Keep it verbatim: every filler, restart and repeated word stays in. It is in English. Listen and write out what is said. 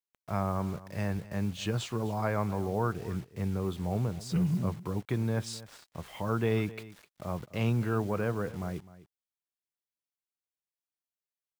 um, and and just rely on the Lord in, in those moments of, of brokenness, of heartache, of anger, whatever it might